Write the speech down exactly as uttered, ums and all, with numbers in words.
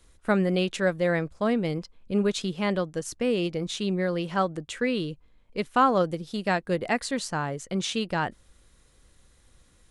from the nature of their employment, in which he handled the spade and she merely held the tree, it followed that he got good exercise and she got